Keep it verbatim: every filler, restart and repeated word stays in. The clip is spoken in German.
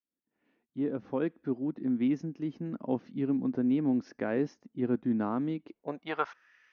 Ihr Erfolg beruht im Wesentlichen auf ihrem Unternehmungsgeist, ihrer Dynamik und ihrer